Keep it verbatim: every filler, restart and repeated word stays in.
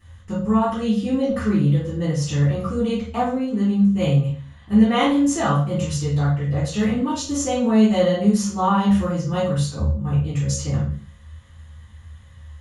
The broadly human creed of the minister included every living thing, and the man himself interested Doctor Dexter in much the same way that a new slide for his microscope might interest him.